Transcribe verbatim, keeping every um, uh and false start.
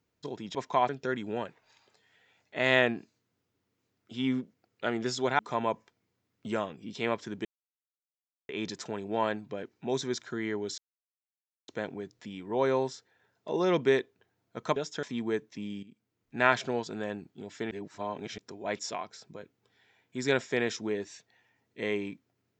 old. He just caught in thirty-one. And he, I mean, this is what happened. Come up young. He came up to the big at the age of twenty-one, but most of his career was spent with the Royals. A little bit, a couple just turned with the Nationals, and then, you know, finished with the White Sox. But he's going to finish with a